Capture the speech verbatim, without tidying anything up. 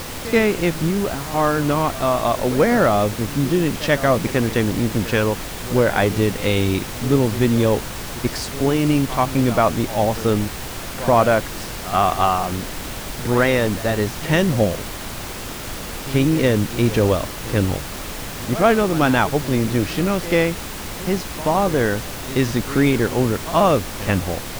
Okay, if you are not uh, aware of, if you didn't check out the Kentertainment YouTube channel, where I did a little video explaining, talking about the awesome product uh, um, brand that is Kenhole, K E N H O L, Kenhole. You probably know them by now, hopefully you do. Shinosuke, his father is the creator, owner of Kenhole.